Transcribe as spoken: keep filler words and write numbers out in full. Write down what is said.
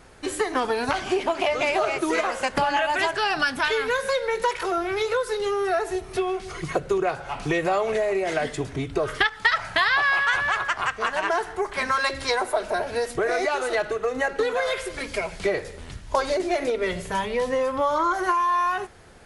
Dice no, ¿verdad? Ok, ok, ok. Con refresco de manzana. Que no se meta conmigo, señora, así tú. Criatura, le da un aire a la Chupitos. Nada más porque no le quiero faltar al respeto. Bueno, ya, doña Tura, doña Tura. Te voy a explicar. ¿Qué? Hoy es mi aniversario de boda.